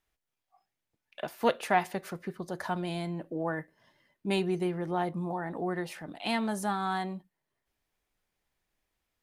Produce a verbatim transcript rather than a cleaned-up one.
foot traffic for people to come in, or maybe they relied more on orders from Amazon.